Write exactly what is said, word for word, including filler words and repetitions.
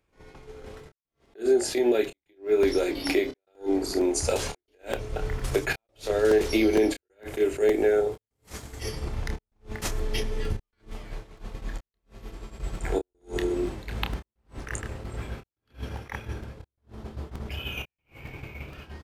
It doesn't seem like you can really like get guns and stuff like that. The cops aren't even interactive right now. Um,